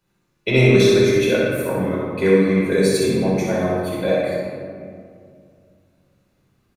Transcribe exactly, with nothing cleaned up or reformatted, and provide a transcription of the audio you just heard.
in English literature from McGill University in Montreal, Quebec.